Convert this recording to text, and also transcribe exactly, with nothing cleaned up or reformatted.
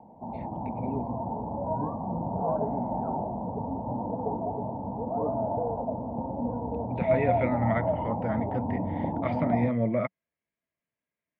دي حقيقة فعلًا، أنا معاك في الحوار ده، يعني بجد أحسن أيام والله.